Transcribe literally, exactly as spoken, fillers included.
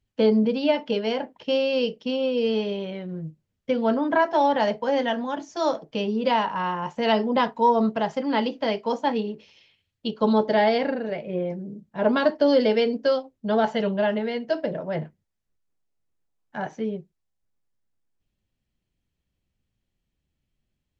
Tendría que ver qué, qué, mm, tengo en un rato ahora, después del almuerzo, que ir a, a hacer alguna compra, hacer una lista de cosas y, y como traer, eh, armar todo el evento. No va a ser un gran evento, pero bueno, así.